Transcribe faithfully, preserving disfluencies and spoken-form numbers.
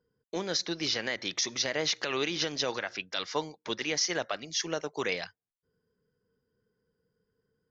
Un estudi genètic suggereix que l'origen geogràfic del fong podria ser la península de Corea.